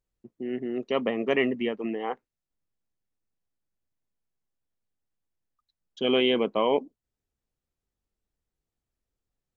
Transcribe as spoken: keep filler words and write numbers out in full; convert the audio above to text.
हम्म हम्म, क्या भयंकर हिंट दिया तुमने यार। चलो ये बताओ।